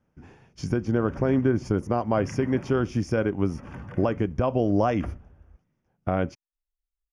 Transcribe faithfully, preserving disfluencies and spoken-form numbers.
She said she never claimed it. She said it's not my signature. She said it was like a double life. Uh,